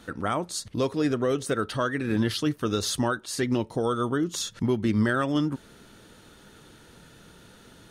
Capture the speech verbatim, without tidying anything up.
routes. Locally, the roads that are targeted initially for the Smart Signal Corridor routes will be Maryland,